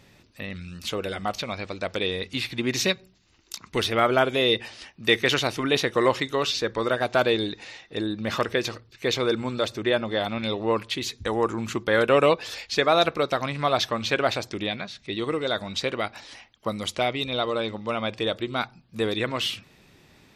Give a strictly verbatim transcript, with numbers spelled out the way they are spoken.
eh, sobre la marcha, no hace falta preinscribirse. Pues se va a hablar de, de quesos azules ecológicos. Se podrá catar el, el mejor queso, queso del mundo asturiano que ganó en el World Cheese Award un super oro. Se va a dar protagonismo a las conservas asturianas, que yo creo que la conserva, cuando está bien elaborada y con buena materia prima, deberíamos